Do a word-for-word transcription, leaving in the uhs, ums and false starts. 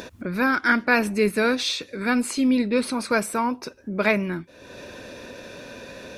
vingt impasse des Oches, vingt-six mille deux cent soixante Brennes